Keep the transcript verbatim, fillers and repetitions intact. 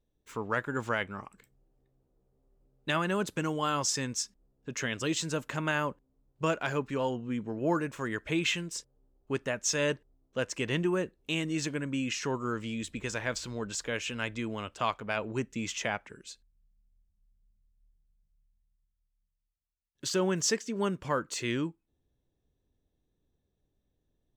for Record of Ragnarok. Now, I know it's been a while since the translations have come out, but I hope you all will be rewarded for your patience. With that said, let's get into it, and these are going to be shorter reviews because I have some more discussion I do want to talk about with these chapters. So in sixty-one part two,